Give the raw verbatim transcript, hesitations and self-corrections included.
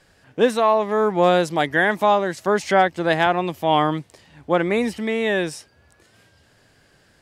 This Oliver was my grandfather's first tractor they had on the farm. What it means to me is